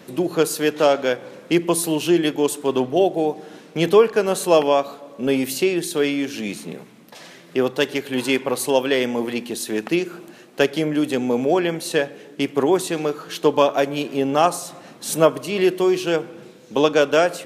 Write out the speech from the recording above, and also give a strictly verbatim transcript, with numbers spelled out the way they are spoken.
Духа Святаго и послужили Господу Богу не только на словах, но и всею своей жизнью. И вот таких людей прославляем мы в лике святых, таким людям мы молимся и просим их, чтобы они и нас снабдили той же благодатью,